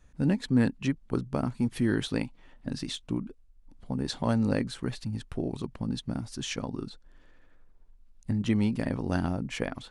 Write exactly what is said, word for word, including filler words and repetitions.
The next minute Jip was barking furiously as he stood upon his hind legs, resting his paws upon his master's shoulders, and Jimmy gave a loud shout.